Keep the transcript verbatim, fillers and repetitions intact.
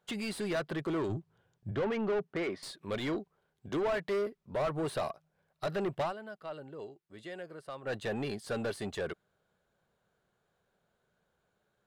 Portuguese యాత్రికులు Domingo face మరియు Duarte Barbosa అతని పాలనా కాలంలో విజయనగర సామ్రాజ్యాన్ని సందర్శించారు.